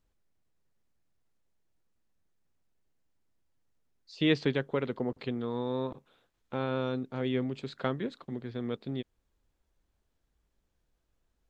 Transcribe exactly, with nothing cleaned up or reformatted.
Sí, estoy de acuerdo, como que no han habido muchos cambios, como que se han mantenido.